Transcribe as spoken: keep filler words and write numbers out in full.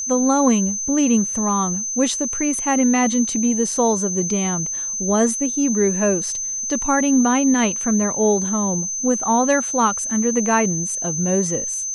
The lowing, bleating throng, which the priest had imagined to be the souls of the damned, was the Hebrew host, departing by night from their old home, with all their flocks under the guidance of Moses.